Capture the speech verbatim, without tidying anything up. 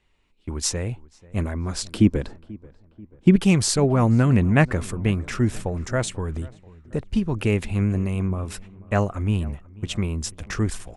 he would say, and I must keep it. He became so well known in Mecca for being truthful and trustworthy that people gave him the name of El Amin, which means the truthful.